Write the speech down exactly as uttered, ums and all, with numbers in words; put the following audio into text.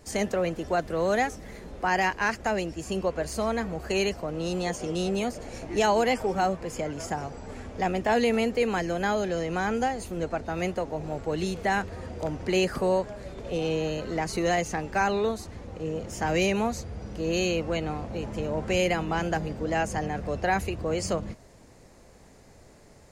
Centro veinticuatro horas para hasta veinticinco personas, mujeres con niñas y niños, y ahora el juzgado especializado. Lamentablemente Maldonado lo demanda, es un departamento cosmopolita, complejo, eh, la ciudad de San Carlos, eh, sabemos que bueno, este, operan bandas vinculadas al narcotráfico, eso